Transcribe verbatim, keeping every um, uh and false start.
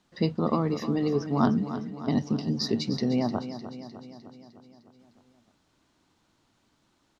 People are already familiar with one and are thinking of switching to the other.